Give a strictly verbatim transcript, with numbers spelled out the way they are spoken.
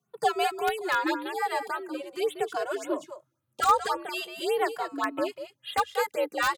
તમે કોઈ નાણાકીય રકમ નિર્દિષ્ટ કરો છો તો તમને એ રકમ માટે શક્ય તેટલા